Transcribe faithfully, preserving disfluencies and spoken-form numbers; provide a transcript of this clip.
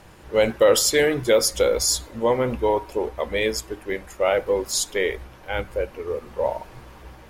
When pursuing justice, women go through a maze between tribal, state, and federal law.